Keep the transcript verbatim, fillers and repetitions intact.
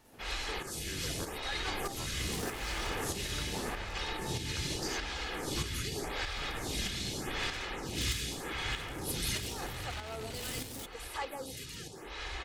様は我々にとって最大です。